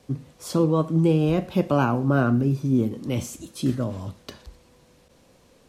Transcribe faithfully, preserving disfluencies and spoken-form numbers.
Sylwodd neb heblaw mam ei hun nes i ti ddod.